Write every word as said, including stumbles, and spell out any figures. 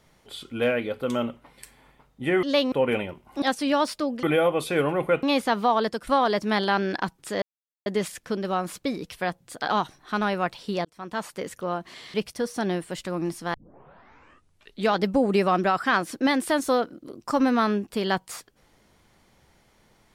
läget, men julavdelningen. Alltså jag stod skulle jag vad säger om det skett i så här valet och kvalet mellan att det kunde vara en spik för att ja, han har ju varit helt fantastisk och Ryktussa nu första gången i Sverige. Ja, det borde ju vara en bra chans, men sen så kommer man till att